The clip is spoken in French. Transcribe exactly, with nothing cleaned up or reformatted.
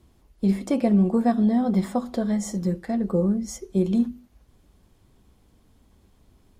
Il fut également gouverneur des forteresses de Khalgose et Ly.